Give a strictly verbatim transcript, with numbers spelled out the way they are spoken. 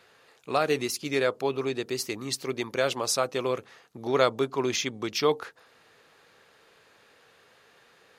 La redeschiderea podului de peste Nistru din preajma satelor Gura Bâcului și Băcioc,